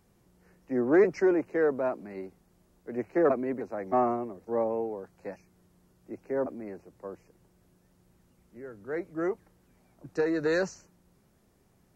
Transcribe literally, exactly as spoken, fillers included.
Do you really truly care about me? Or do you care about me because I can run or throw or catch? Do you care about me as a person? You're a great group. I'll tell you this.